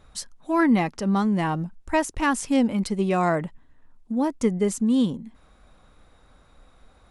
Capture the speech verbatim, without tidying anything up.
horn-necked among them, pressed past him into the yard. What did this mean?